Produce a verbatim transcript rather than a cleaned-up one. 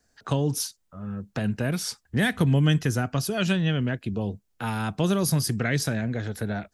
Colts uh, Panthers v nejakom momente zápasu, ja že neviem, aký bol. A pozrel som si Brycea Younga, že teda